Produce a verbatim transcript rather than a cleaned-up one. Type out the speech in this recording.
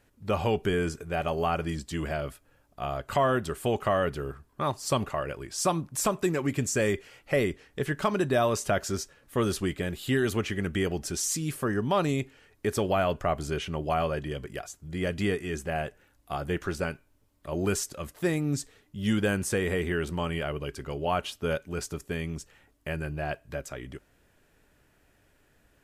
the hope is that a lot of these do have uh, cards or full cards or, well, some card at least. Some something that we can say, hey, if you're coming to Dallas, Texas for this weekend, here's what you're going to be able to see for your money. It's a wild proposition, a wild idea. But yes, the idea is that uh, they present a list of things. You then say, hey, here's money. I would like to go watch that list of things. And then that that's how you do it.